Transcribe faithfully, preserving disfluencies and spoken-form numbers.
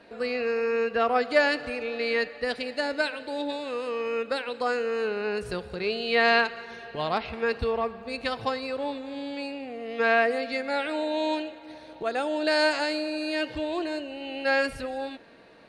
درجات ليتخذ بعضهم بعضا سخريا ورحمة ربك خير مما يجمعون ولولا أن يكون الناس